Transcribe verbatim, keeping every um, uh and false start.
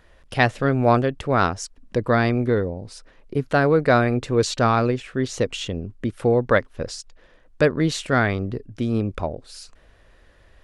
Catherine wanted to ask the Graham girls if they were going to a stylish reception before breakfast, but restrained the impulse.